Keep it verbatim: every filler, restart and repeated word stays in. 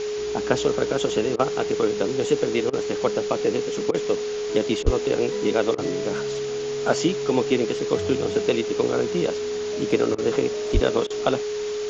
¿Acaso el fracaso se deba a que por el camino se perdieron las tres cuartas partes del presupuesto y a ti solo te han llegado las migajas? Así como quieren que se construya un satélite con garantías y que no nos deje tirados a la